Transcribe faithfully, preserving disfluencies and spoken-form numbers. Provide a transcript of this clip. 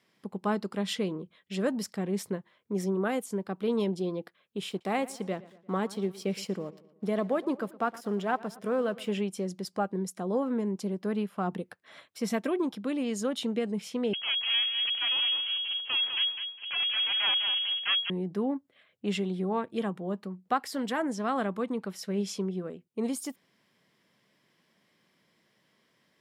покупает украшений, живет бескорыстно, не занимается накоплением денег и считает себя матерью всех сирот. Для работников Пак Сун-джа построила общежитие с бесплатными столовыми на территории фабрик. Все сотрудники были из очень бедных семей. Еду, и жилье, и работу. Пак Сун-джа называла работников своей семьей. Инвестиции